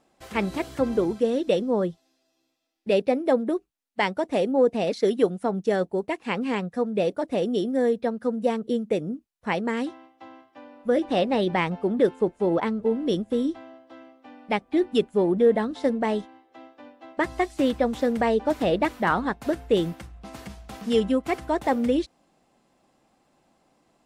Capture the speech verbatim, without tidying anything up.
Hành khách không đủ ghế để ngồi. Để tránh đông đúc, bạn có thể mua thẻ sử dụng phòng chờ của các hãng hàng không để có thể nghỉ ngơi trong không gian yên tĩnh, thoải mái. Với thẻ này bạn cũng được phục vụ ăn uống miễn phí. Đặt trước dịch vụ đưa đón sân bay. Bắt taxi trong sân bay có thể đắt đỏ hoặc bất tiện. Nhiều du khách có tâm lý